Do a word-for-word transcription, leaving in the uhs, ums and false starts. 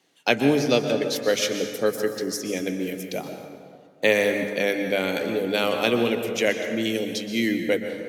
I've always loved that expression, the perfect is the enemy of done. And, and uh, you know, now I don't want to project me onto you, but